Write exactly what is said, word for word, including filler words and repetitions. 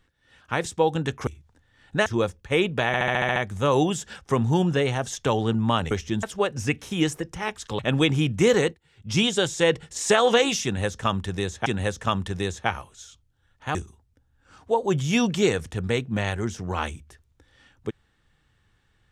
I've spoken to Christians who have paid back those from whom they have stolen money. Christians, that's what Zacchaeus the tax collector. And when he did it, Jesus said, salvation has come to this has come to this house. How? What would you give to make matters right?